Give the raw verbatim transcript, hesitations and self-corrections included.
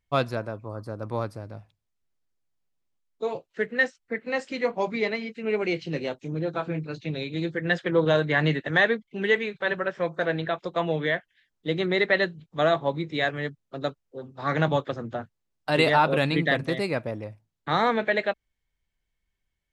बहुत ज़्यादा, बहुत ज़्यादा, बहुत ज़्यादा। तो फिटनेस फिटनेस की जो हॉबी है ना, ये चीज मुझे बड़ी अच्छी लगी आपकी, मुझे काफी इंटरेस्टिंग लगी, क्योंकि फिटनेस पे लोग ज्यादा ध्यान नहीं देते। मैं भी मुझे भी पहले बड़ा शौक था रनिंग का, अब तो कम हो गया है। लेकिन मेरे पहले बड़ा हॉबी थी यार, मुझे मतलब भागना बहुत पसंद था। अरे ठीक है, आप और फ्री रनिंग टाइम करते में। थे क्या पहले? हाँ मैं पहले